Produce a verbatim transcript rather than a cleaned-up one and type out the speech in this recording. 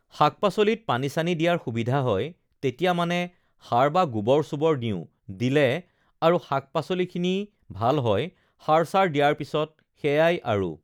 শাক-পাচলিত পানী-চানী দিয়াৰ সুবিধা হয় তেতিয়া মানে সাৰ বা গোবৰ-চোবৰ দিওঁ দিলে আৰু শাক-পাচলিখিনি ভাল হয় সাৰ-চাৰ দিয়াৰ পিছত সেয়াই আৰু